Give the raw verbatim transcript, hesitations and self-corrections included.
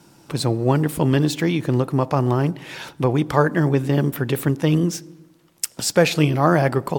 It was a wonderful ministry. You can look them up online. But we partner with them for different things, especially in our agriculture.